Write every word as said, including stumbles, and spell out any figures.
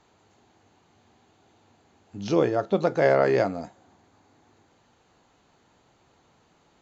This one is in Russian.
джой а кто такая раяна